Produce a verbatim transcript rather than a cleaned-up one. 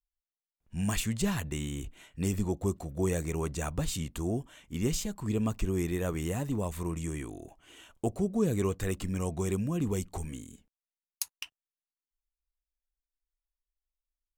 Mashujaa Day nĩ thigũkũ ĩkũngũyagĩrwo njamba citũ iria ciakuire makĩrũĩrĩra wĩyathi wa bũrũri ũyũ. Ũkũngũyagĩrwo tarĩki mĩrongo ĩrĩ mweri wa ikũmi.